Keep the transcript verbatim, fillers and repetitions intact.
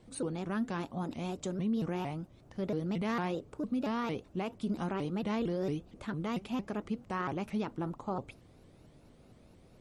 ส่วนในร่างกายอ่อนแอจนไม่มีแรงเธอเดินไม่ได้พูดไม่ได้และกินอะไรไม่ได้เลยทำได้แค่กระพริบตาและขยับลำคอ